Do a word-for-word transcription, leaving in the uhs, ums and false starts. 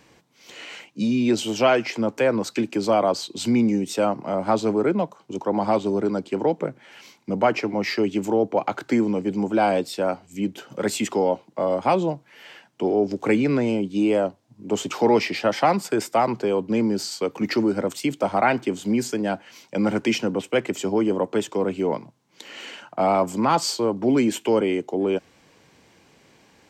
І зважаючи на те, наскільки зараз змінюється газовий ринок, зокрема газовий ринок Європи, ми бачимо, що Європа активно відмовляється від російського газу, то в Україні є досить хороші шанси стати одним із ключових гравців та гарантів зміцнення енергетичної безпеки всього європейського регіону. В нас були історії, коли